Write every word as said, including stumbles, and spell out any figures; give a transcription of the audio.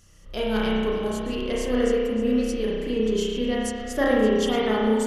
Enga and Port Moresby, as well as a community of P N G students studying in China.